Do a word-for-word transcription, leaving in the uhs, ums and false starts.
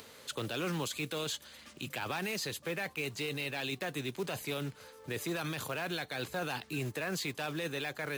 contra los mosquitos, y Cabanes espera que Generalitat y Diputación decidan mejorar la calzada intransitable de la carretera